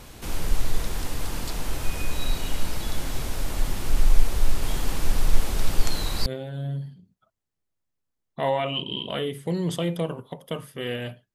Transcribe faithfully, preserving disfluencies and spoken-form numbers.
آه، هو الأيفون مسيطر أكتر في